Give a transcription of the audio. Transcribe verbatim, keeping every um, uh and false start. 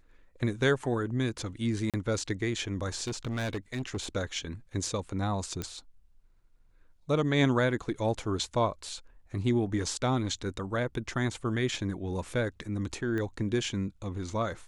and it therefore admits of easy investigation by systematic introspection and self-analysis. Let a man radically alter his thoughts, and he will be astonished at the rapid transformation it will effect in the material condition of his life.